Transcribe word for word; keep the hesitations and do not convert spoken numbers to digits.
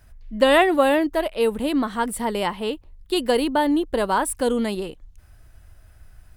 दळणवळण तर एवढे महाग झाले आहे की गरिबांनी प्रवास करू नये.